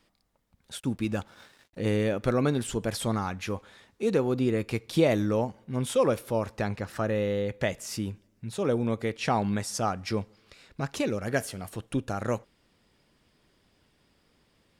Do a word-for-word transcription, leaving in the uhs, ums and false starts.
stupida, eh, perlomeno il suo personaggio. Io devo dire che Chiello non solo è forte anche a fare pezzi, non solo è uno che ha un messaggio, ma Chiello, ragazzi, è una fottuta rock.